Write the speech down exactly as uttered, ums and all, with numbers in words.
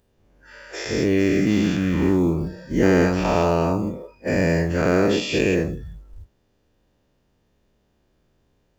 Eliud, Yaham, and Akin.